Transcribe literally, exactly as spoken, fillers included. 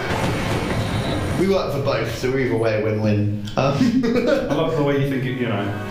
We work for both, so we're either way a win-win. Um. I love the way you think it, you know,